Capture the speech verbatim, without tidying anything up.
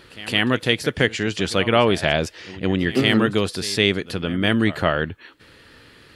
Camera takes the pictures just like it always has, and when your camera goes to save it to the memory card,